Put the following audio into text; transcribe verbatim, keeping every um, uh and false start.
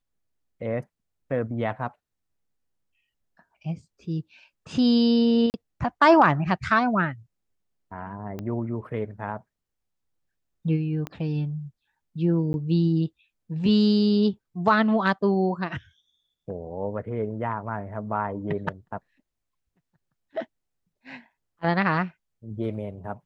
S เซอร์เบียครับ S T T ถ้าไต้หวันค่ะไต้หวันอ่า U ยูเครนครับ U ยูเครน U V V วานูอาตูค่ะโหประเทศนี้ยากมากเลยครับ Y เยเมนครับอะไรนะคะ เยเมนครับ